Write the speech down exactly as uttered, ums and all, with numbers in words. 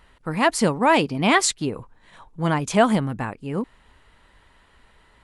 Perhaps he'll write and ask you when I tell him about you.